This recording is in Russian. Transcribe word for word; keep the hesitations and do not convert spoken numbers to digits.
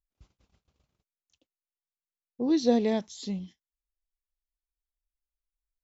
в изоляции